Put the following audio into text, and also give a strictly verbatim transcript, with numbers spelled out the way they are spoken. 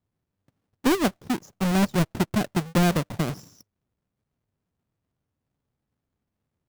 Don't have kids unless you're prepared to bear the cost.